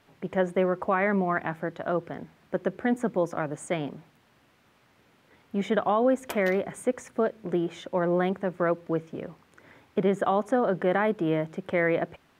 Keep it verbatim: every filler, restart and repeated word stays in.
because they require more effort to open, but the principles are the same. You should always carry a six-foot leash or length of rope with you. It is also a good idea to carry a